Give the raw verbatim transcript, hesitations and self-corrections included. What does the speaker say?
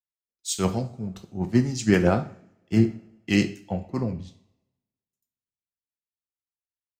se rencontre au Venezuela et et en Colombie.